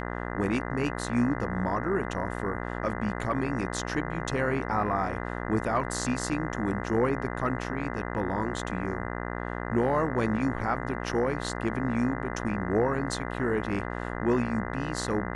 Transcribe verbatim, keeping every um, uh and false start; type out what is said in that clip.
when it makes you the moderate offer of becoming its tributary ally without ceasing to enjoy the country that belongs to you, nor when you have the choice given you between war and security will you be so